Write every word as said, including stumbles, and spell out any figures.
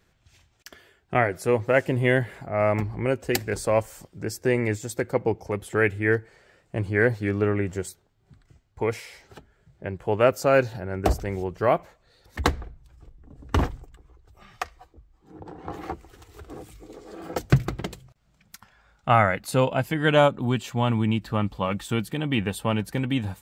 All right, so back in here, um, I'm gonna take this off. This thing is just a couple clips right here and here. You literally just push and pull that side, and then this thing will drop. All right, so I figured out which one we need to unplug. So it's gonna be this one. It's gonna be the